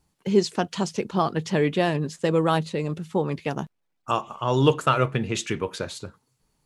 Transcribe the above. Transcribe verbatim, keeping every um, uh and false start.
his fantastic partner, Terry Jones. They were writing and performing together. I'll, I'll look that up in history books, Esther.